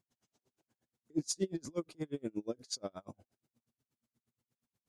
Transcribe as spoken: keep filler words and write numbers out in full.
Its seat is located in Lexile.